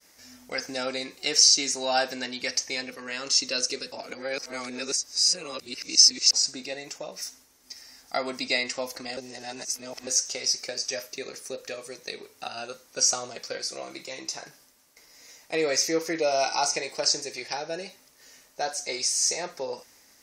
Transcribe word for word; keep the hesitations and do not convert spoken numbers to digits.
Worth noting, if she's alive and then you get to the end of a round, she does give it to be getting twelve. Or would be getting twelve commands, and in this case, because Jeff Dealer flipped over, they uh, the, the Salamite players would only be getting ten. Anyways, feel free to ask any questions if you have any. That's a sample